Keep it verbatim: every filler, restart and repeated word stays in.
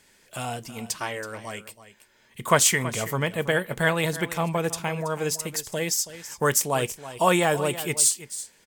uh, the entire, like, equestrian government apparently has become by the time wherever this takes place, where it's like, oh yeah, like, it's